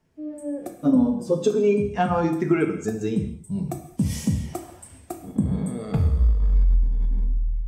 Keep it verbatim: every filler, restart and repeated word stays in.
あの率直にあの言ってくれれば全然いいよ。うん